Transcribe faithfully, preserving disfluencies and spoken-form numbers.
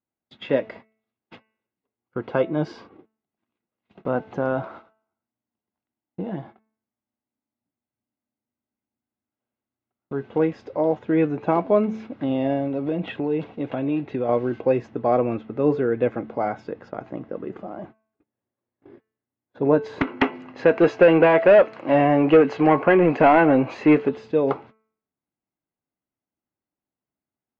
check for tightness. But uh, yeah, replaced all three of the top ones, and eventually, if I need to, I'll replace the bottom ones, but those are a different plastic, so I think they'll be fine. So let's set this thing back up and give it some more printing time and see if it's still